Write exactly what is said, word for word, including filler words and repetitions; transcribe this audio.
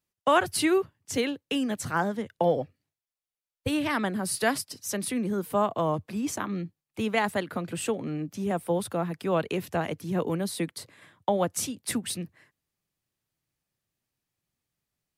otteogtyve til enogtredive år. Det er her, man har størst sandsynlighed for at blive sammen. Det er i hvert fald konklusionen, de her forskere har gjort, efter at de har undersøgt over ti tusind